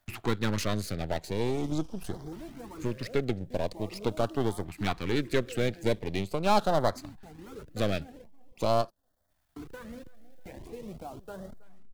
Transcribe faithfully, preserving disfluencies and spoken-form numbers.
Което няма шанс да се навакса екзекуция. Защото ще да го правят, което ще както да са го смятали, тия последните две предимства нямаха навакса. За мен. Са...